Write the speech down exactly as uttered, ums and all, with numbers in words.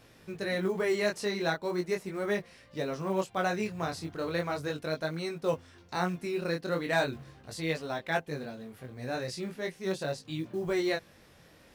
entre el V I H y la COVID diecinueve y a los nuevos paradigmas y problemas del tratamiento antirretroviral. Así es, la Cátedra de Enfermedades Infecciosas y V I H